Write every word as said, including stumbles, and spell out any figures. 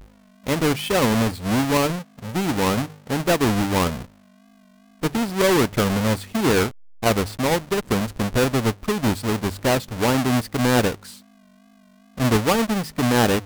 and are shown as U one, V one, and W one. But these lower terminals here have a small difference compared to the previously discussed winding schematics. In the winding schematic,